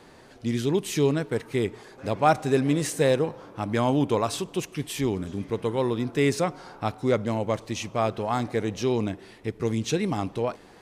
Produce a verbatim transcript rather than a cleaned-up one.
di risoluzione perché da parte del Ministero abbiamo avuto la sottoscrizione di un protocollo d'intesa a cui abbiamo partecipato anche Regione e Provincia di Mantova.